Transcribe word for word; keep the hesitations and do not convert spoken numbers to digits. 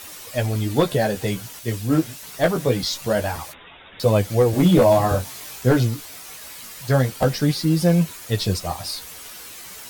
And when you look at it, they, they root, everybody's spread out. So like where we are, there's, during archery season, it's just us.